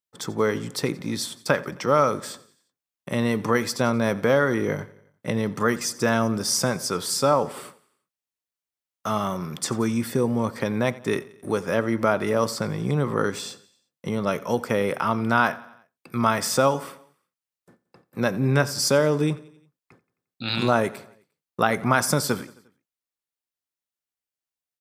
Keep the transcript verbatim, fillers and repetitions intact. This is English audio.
to where you take these type of drugs and it breaks down that barrier and it breaks down the sense of self um, to where you feel more connected with everybody else in the universe. And you're like, okay, I'm not myself, not necessarily. Mm-hmm. Like, like my sense of